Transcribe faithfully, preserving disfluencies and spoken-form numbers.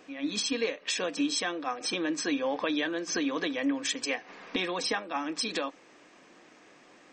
一系列涉及香港新闻自由和言论自由的严重事件，例如香港记者